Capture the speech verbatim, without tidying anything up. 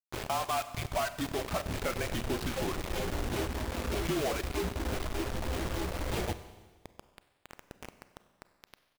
आम आदमी पार्टी को खत्म करने की कोशिश हो रही है। क्यों हो रही है?